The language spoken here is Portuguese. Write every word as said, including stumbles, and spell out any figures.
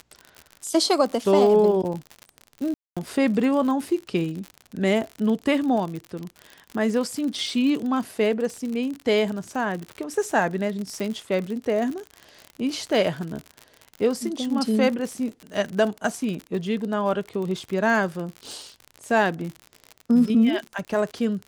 Você chegou a ter Tô... febre? Então, febril eu não fiquei, né? No termômetro. Mas eu senti uma febre assim meio interna, sabe? Porque você sabe, né? A gente sente febre interna e externa. Eu senti Entendi. uma febre assim, é, da, assim, eu digo na hora que eu respirava, sabe? Uhum. Vinha aquela quentura